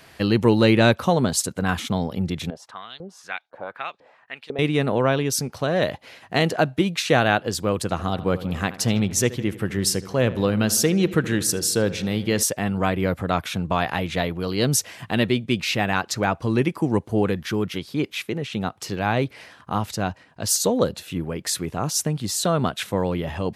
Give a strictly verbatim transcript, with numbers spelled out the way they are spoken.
A Liberal leader, columnist at the National Indigenous Times, Zach Kirkup, and comedian Aurelia Saint Clair. And a big shout out as well to the hardworking Hack team, executive producer Claire Bloomer, senior producer Serge Negus, and radio production by A J Williams. And a big, big shout out to our political reporter Georgia Hitch, finishing up today after a solid few weeks with us. Thank you so much for all your help.